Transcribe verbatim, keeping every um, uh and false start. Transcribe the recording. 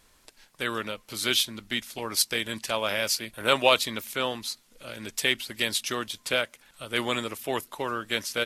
they were in a position to beat Florida State in Tallahassee. And then watching the films uh, and the tapes against Georgia Tech, uh, they went into the fourth quarter against that